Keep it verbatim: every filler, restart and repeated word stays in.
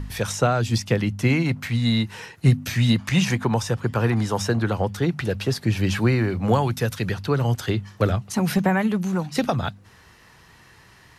faire ça jusqu'à l'été, et puis, et puis, et puis, je vais commencer à préparer les mises en scène de la rentrée, et puis la pièce que je vais jouer, moi, au Théâtre Hébertot à la rentrée. Voilà. Ça vous fait pas mal de boulot. C'est pas mal.